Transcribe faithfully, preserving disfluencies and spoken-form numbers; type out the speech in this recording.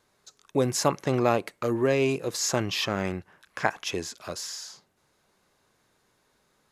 when something like a ray of sunshine catches us.